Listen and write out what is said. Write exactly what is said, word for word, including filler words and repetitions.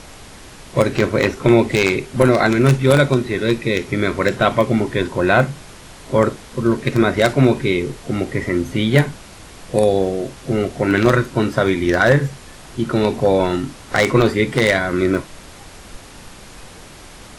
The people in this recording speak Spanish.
porque es como que, bueno, al menos yo la considero de que mi mejor etapa como que escolar, por, por lo que se me hacía como que, como que sencilla, o como con menos responsabilidades, y como con, ahí conocí que a mis